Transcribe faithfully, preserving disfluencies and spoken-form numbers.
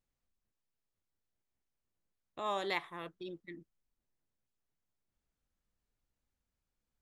اه لا حابين.